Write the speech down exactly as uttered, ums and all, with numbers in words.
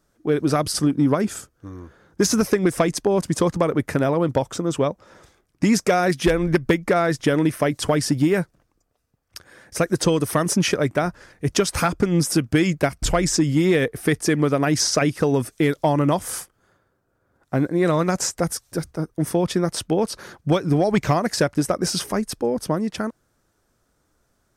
where it was absolutely rife. Mm. This is the thing with fight sports. We talked about it with Canelo in boxing as well. These guys, generally, the big guys, generally fight twice a year. It's like the Tour de France and shit like that. It just happens to be that twice a year fits in with a nice cycle of in, on and off. And, you know, and that's, that's, that, that, unfortunately, that's sports. What, what we can't accept is that this is fight sports, man. You can't.